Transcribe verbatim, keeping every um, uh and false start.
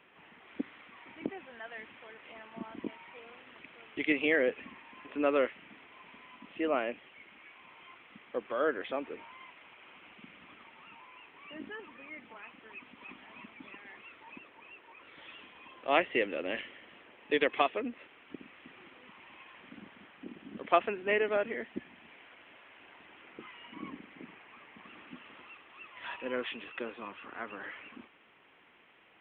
I think there's another sort of animal out there too. You can hear it. It's another sea lion. Or bird or something. There's those weird blackbirds down there. Oh, I see them down there. Think they're puffins? Are puffins native out here? God, that ocean just goes on forever.